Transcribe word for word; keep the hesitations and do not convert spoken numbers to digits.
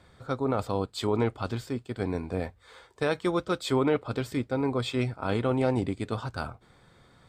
하고 나서 지원을 받을 수 있게 됐는데 대학교부터 지원을 받을 수 있다는 것이 아이러니한 일이기도 하다.